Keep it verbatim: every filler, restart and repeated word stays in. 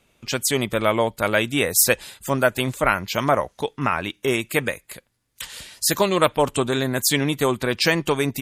associazioni per la lotta all'AIDS fondate in Francia, Marocco, Mali e Quebec. Secondo un rapporto delle Nazioni Unite, oltre centoventi